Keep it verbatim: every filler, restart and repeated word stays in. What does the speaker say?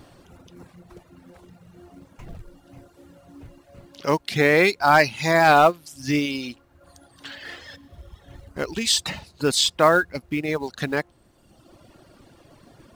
Okay, I have the, at least the start of being able to connect